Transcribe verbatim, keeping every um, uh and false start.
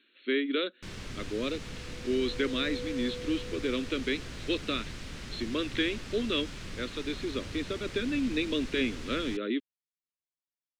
Feira, agora, os demais ministros poderão também votar se mantém ou não essa decisão. Quem sabe até nem, nem mantenham, né? E aí